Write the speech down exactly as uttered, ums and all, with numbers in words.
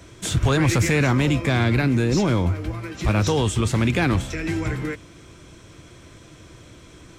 Podemos hacer América grande de nuevo, para todos los americanos.